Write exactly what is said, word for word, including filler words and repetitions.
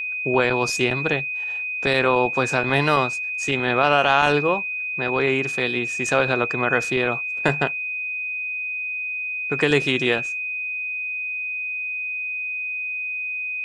Huevo siempre, pero pues al menos si me va a dar algo, me voy a ir feliz, si sabes a lo que me refiero. ¿Tú qué elegirías?